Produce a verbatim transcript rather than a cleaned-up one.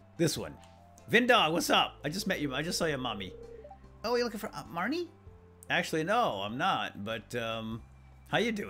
This one. Vindog, what's up? I just met you. I just saw your mommy. Oh, you're looking for uh, Marnie? Actually, no, I'm not. But um, how you doing?